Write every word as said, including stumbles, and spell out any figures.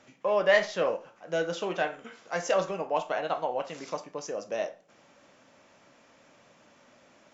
Oh, that show, the the show which I I said I was going to watch but ended up not watching because people say it was bad.